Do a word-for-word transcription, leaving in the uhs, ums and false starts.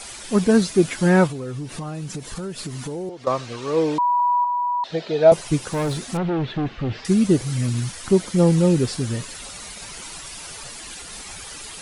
Or does the traveler who finds a purse of gold on the road pick it up because others who preceded him took no notice of it?